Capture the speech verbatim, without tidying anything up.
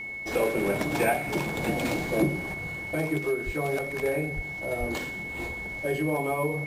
Consulting with Jack. So, thank you for showing up today. Um, as you all know,